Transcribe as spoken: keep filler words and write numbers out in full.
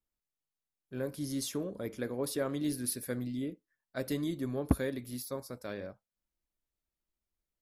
L'Inquisition, avec la grossière milice de ses familiers, atteignit de moins près l'existence intérieure.